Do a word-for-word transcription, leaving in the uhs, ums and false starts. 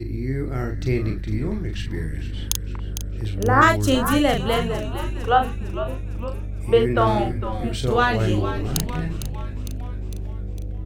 you are attending to your experience. Là, tu dis les blèmes, béton, toile.